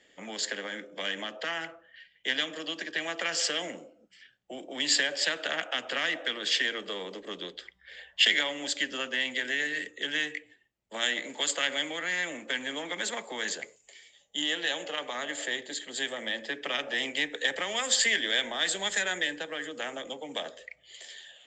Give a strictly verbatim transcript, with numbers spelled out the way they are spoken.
a mosca ele vai, vai matar, ele é um produto que tem uma atração. O, o inseto se atra, atrai pelo cheiro do, do produto. Chegar um mosquito da dengue, ele, ele vai encostar e vai morrer. Um pernilongo, a mesma coisa. E ele é um trabalho feito exclusivamente para dengue, é para um auxílio, é mais uma ferramenta para ajudar no, no combate.